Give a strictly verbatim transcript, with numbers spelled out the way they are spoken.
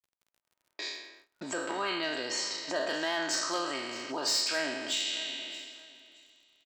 The boy noticed that the man's clothing was strange.